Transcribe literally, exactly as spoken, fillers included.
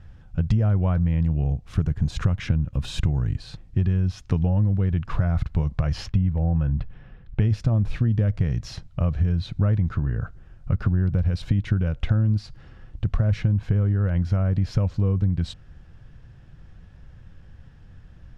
a D I Y manual for the construction of stories. It is the long-awaited craft book by Steve Almond, based on three decades of his writing career, a career that has featured at turns depression, failure, anxiety, self-loathing, dis-